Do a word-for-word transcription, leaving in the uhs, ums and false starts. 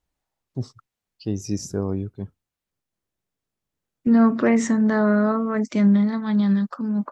¿Qué hiciste hoy o qué? No, pues andaba volteando en la mañana como